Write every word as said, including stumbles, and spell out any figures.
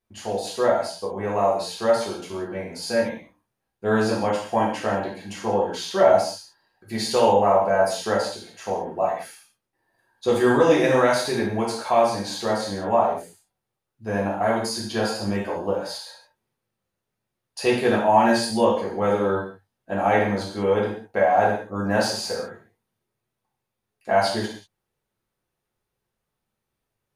control stress, but we allow the stressor to remain the same. There isn't much point trying to control your stress if you still allow bad stress to control your life. So if you're really interested in what's causing stress in your life, then I would suggest to make a list. Take an honest look at whether an item is good, bad, or necessary. Ask yourself,